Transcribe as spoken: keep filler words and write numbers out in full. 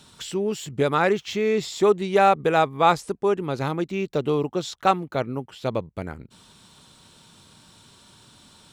خصوص بٮ۪مارِ چھِ سیوٚد یا بِلا واسطہٕ پٲٹھۍ مزاحمتی تدورُکس کم کرنُک سبب بنان۔